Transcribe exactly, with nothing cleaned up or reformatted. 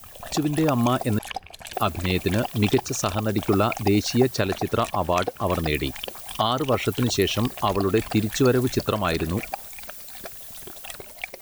അച്ചുവിൻ്റെ അമ്മ എന്ന അഭിനയത്തിന് മികച്ച സഹനടിക്കുള്ള ദേശീയ ചലച്ചിത്ര അവാർഡ് അവർ നേടി. ആറ് വർഷത്തിനു ശേഷം അവളുടെ തിരിച്ചുവരവ് ചിത്രമായിരുന്നു